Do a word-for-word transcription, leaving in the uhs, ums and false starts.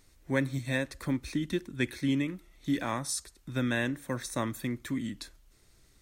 When he had completed the cleaning, he asked the man for something to eat.